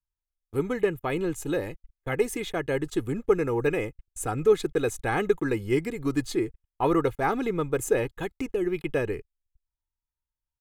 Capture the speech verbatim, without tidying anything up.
Wimbledon ஃபைனல்ஸ்ல கடைசி shot அடிச்சு win பண்ணுன உடனே சந்தோஷத்துல ஸ்டாண்டுக்குள்ள எகிறி குதிச்சு அவரோட ஃபேமிலி மெம்பர்ஸ கட்டி தழுவிக்கிட்டாரு.